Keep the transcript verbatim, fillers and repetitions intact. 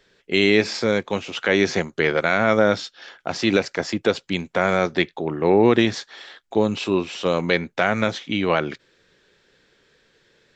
Es eh, con sus calles empedradas, así las casitas pintadas de colores, con sus ah, ventanas y balcones